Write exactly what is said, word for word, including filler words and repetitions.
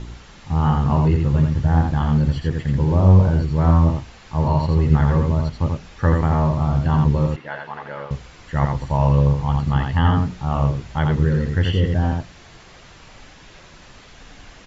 Um, I'll leave the link to that down in the description below as well. I'll also leave my Roblox profile uh, down below if you guys want to go drop a follow onto my account. Uh, I would really appreciate that.